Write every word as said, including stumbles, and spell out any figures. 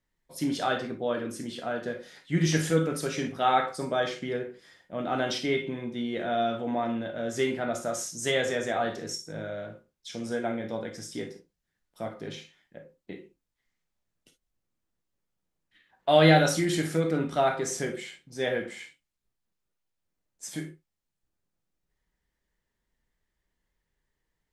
ziemlich alte Gebäude und ziemlich alte jüdische Viertel, zum Beispiel in Prag zum Beispiel und anderen Städten, die, äh, wo man äh, sehen kann, dass das sehr, sehr, sehr alt ist, äh, schon sehr lange dort existiert, praktisch. Oh ja, das jüdische Viertel in Prag ist hübsch, sehr hübsch.